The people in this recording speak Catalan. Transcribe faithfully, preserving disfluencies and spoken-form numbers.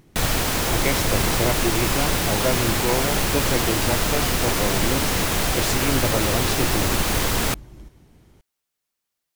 Aquesta, que serà pública, haurà d'incloure tots aquells actes o reunions que siguin de rellevància pública.